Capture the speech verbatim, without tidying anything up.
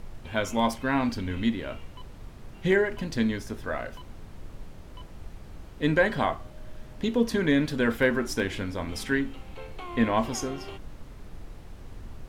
has lost ground to new media. Here it continues to thrive. In Bangkok, people tune in to their favorite stations on the street, in offices,